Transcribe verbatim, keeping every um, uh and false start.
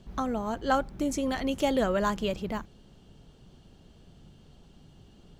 เอาเหรอแล้วจริงๆนะอันนี้แกเหลือเวลากี่อาทิตย์อะ